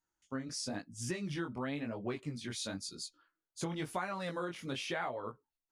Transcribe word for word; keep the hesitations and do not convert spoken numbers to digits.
spring scent zings your brain and awakens your senses. So when you finally emerge from the shower,